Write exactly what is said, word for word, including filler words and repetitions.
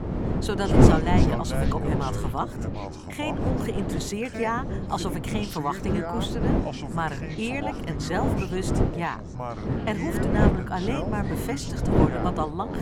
Zodat het zou lijken alsof ik op hem had gewacht. Geen ongeïnteresseerd ja, alsof ik geen verwachtingen koesterde, maar een eerlijk en zelfbewust ja. Er hoefde namelijk alleen maar bevestigd te worden wat al lang